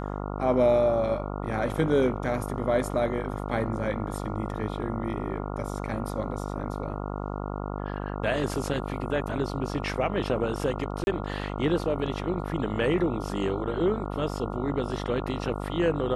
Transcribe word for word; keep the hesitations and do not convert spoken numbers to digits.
Aber ja, ich finde, da ist die Beweislage auf beiden Seiten ein bisschen niedrig. Irgendwie, dass es keins war und dass es eins war. Da ist es halt, wie gesagt, alles ein bisschen schwammig, aber es ergibt Sinn. Jedes Mal, wenn ich irgendwie eine Meldung sehe oder irgendwas, worüber sich Leute echauffieren oder